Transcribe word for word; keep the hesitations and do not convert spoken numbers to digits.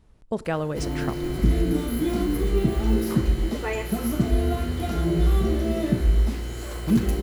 Both Galloway's and Trump.